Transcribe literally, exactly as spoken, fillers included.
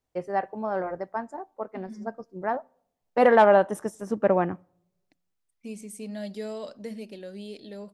ese dar como dolor de panza porque no uh-huh. estás acostumbrado, pero la verdad es que está súper bueno. Sí, sí, sí, no, yo desde que lo vi, luego